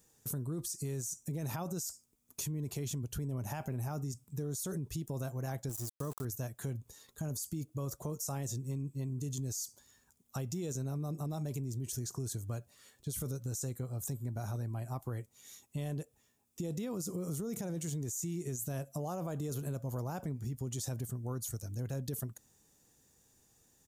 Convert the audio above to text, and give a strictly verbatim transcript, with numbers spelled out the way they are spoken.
different groups is, again, how this communication between them would happen, and how these there were certain people that would act as these brokers that could kind of speak both quote science and in, indigenous ideas. And I'm, I'm not making these mutually exclusive, but just for the, the sake of, of thinking about how they might operate. And the idea was, what was really kind of interesting to see is that a lot of ideas would end up overlapping, but people would just have different words for them. They would have different